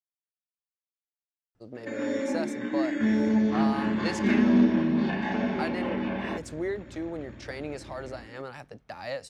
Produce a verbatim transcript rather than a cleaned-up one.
Maybe a little excessive, but um, this camp, I didn't, it's weird too when you're training as hard as I am and I have to diet, so